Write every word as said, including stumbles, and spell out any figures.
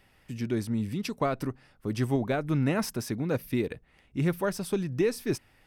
de dois mil e vinte e quatro foi divulgado nesta segunda-feira e reforça a solidez fiscal